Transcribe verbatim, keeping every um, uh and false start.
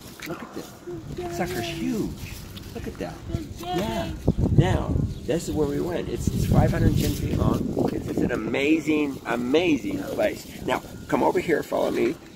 Look at this. Sucker's huge. Look at that. Yeah. Now, this is where we went. It's, it's five hundred ten feet long. It's, it's an amazing, amazing place. Now, come over here, follow me.